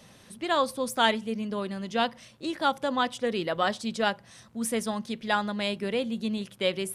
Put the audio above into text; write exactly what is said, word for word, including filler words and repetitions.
bir Ağustos tarihlerinde oynanacak ilk hafta maçlarıyla başlayacak. Bu sezonki planlamaya göre ligin ilk devresi